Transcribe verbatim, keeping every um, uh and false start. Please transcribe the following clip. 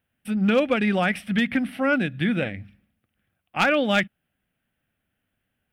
Nobody likes to be confronted, do they? I don't like